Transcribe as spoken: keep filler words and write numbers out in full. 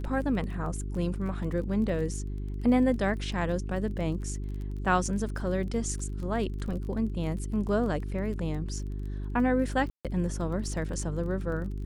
Parliament House gleam from a hundred windows, and in the dark shadows by the banks, thousands of colored discs of light twinkle and dance and glow like fairy lamps, and are reflected in the silver surface of the river,